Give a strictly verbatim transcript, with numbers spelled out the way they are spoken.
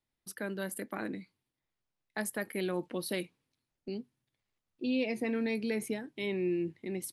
buscando a este padre hasta que lo posee. ¿Sí? Y es en una iglesia en, en España